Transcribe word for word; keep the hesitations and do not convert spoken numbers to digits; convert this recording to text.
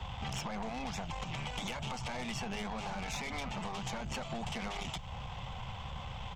свайго мужа. Як паставіліся да ягонага рашэння вылучацца ў кіраўнікі?